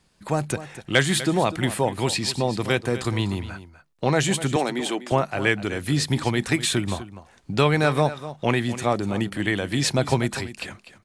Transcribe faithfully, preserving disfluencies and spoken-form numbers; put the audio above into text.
adéquate, l'ajustement à plus fort grossissement devrait être minime. On ajuste donc la mise au point à l'aide de la vis micrométrique seulement. Dorénavant, on évitera de manipuler la vis macrométrique.